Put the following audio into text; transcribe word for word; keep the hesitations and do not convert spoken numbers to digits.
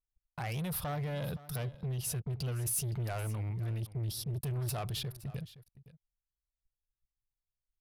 Eine Frage treibt mich seit mittlerweile sieben Jahren um, wenn ich mich mit den U S A beschäftige.